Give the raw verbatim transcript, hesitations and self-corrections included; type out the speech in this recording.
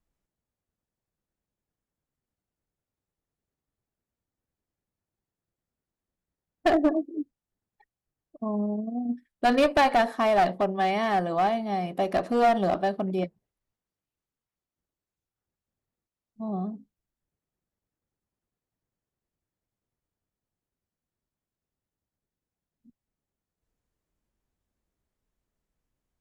อ๋อตอนนี้ไปกับใครหลายคนไหมอ่ะหรือว่ายังไงไปกับเพื่อนหรือว่าไปคนเดียวอ๋อ